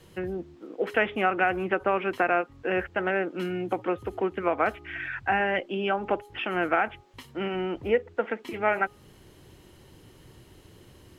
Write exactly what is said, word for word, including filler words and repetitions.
ówcześni organizatorzy teraz chcemy po prostu kultywować i ją podtrzymywać. Jest to festiwal, na